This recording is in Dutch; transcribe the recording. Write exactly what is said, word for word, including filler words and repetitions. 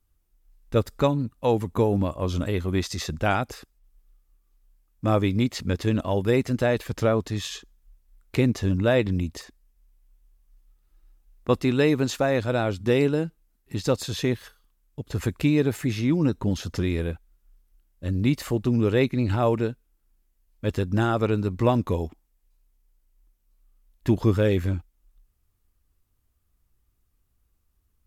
Dat kan overkomen als een egoïstische daad, maar wie niet met hun alwetendheid vertrouwd is, kent hun lijden niet. Wat die levensweigeraars delen, is dat ze zich op de verkeerde visioenen concentreren en niet voldoende rekening houden met het naderende blanco. Toegegeven,